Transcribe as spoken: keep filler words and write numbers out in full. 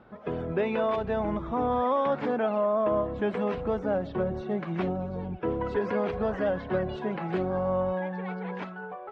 به یاد اون خاطره ها، چه زود گذشت بچگیام، چه زود گذشت بچگیام.